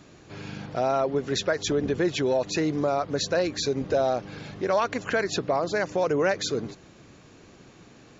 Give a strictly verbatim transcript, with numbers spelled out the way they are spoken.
Uh, with respect to individual or team uh, mistakes, and uh, you know, I give credit to Barnsley. I thought they were excellent.